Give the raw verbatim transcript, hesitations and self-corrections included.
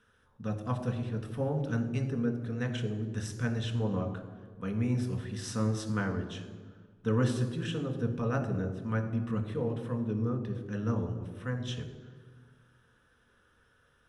that after he had formed an intimate connection with the Spanish monarch by means of his son's marriage, the restitution of the Palatinate might be procured from the motive alone of friendship.